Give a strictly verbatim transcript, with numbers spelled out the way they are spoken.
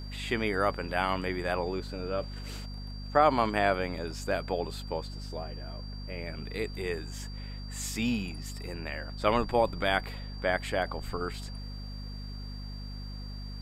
shimmy her up and down. Maybe that'll loosen it up. The problem I'm having is that bolt is supposed to slide out, and it is seized in there. So I'm going to pull out the back back shackle first.